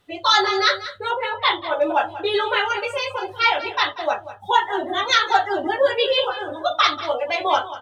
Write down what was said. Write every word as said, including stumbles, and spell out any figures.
มีตอนนั้นนะเราเพลงปั่นปวดไปหมดบีรู้ไหมว่าไม่ใช่คนไข้หรอกที่ปั่นปวดคนอื่นพนักงานคนอื่นเพื่อนๆพี่ๆคนอื่นเขาก็ปั่นปวดกันไปหมด